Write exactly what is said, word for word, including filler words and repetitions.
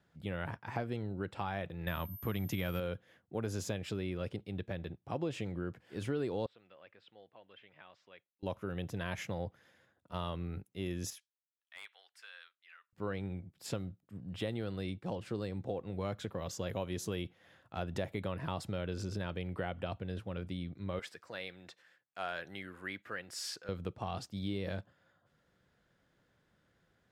you know, having retired and now putting together what is essentially like an independent publishing group is really awesome that like a small publishing house like Locker Room International um, is able to, you know, bring some genuinely culturally important works across. Like obviously uh, the Decagon House Murders has now been grabbed up and is one of the most acclaimed uh, new reprints of the past year.